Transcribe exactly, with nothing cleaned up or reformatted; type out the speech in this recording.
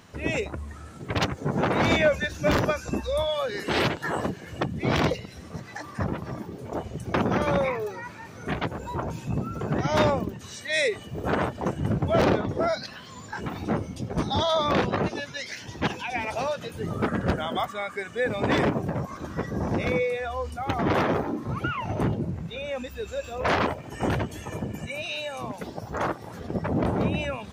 Shit. Damn, this motherfucker's going. Shit. Oh. Oh, shit. What the fuck? Oh, look at this thing. I gotta hold this thing. Nah, my son could have been on this. Hell no. Damn, it's a good though. Damn. Damn.